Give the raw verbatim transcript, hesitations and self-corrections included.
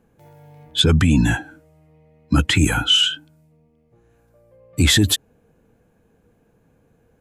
Sabine, Matthias. Ich sitze